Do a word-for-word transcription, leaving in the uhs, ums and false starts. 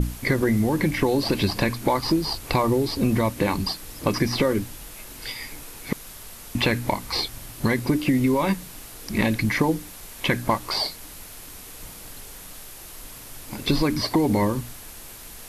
covering more controls such as text boxes, toggles, and drop-downs. Let's get started. Checkbox. Right-click your U I, add control, checkbox. Just like the scroll bar,